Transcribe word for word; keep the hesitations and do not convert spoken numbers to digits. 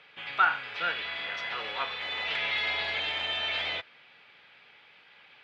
Pak, sorry, ya saya luap.